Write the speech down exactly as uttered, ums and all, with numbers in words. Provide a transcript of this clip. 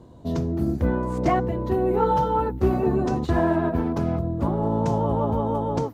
Step into your future.